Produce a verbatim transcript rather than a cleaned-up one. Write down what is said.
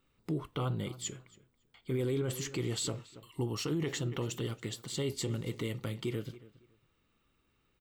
puhtaan neitsyen. Ja vielä ilmestyskirjassa luvussa yhdeksäntoista jakeesta seitsemän eteenpäin kirjoitetaan.